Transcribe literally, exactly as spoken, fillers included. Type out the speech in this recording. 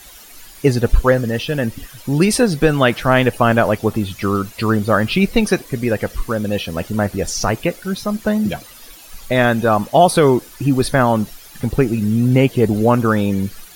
is it a premonition? And Lisa's been like trying to find out like what these dr- dreams are, and she thinks it could be like a premonition, like he might be a psychic or something. Yeah. And um, also, he was found completely naked, wandering